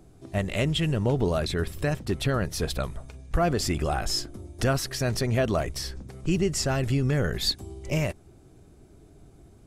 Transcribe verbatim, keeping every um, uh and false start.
an engine immobilizer theft deterrent system, privacy glass, dusk sensing headlights, heated side view mirrors, and